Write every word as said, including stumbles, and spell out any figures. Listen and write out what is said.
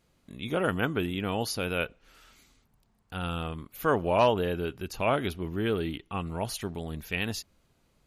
you got to remember, you know, also that um, for a while there, the, the Tigers were really unrosterable in fantasy.